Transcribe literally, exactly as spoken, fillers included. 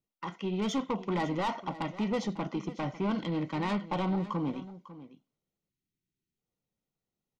Adquirió su popularidad a partir de su participación en el canal Paramount Comedy.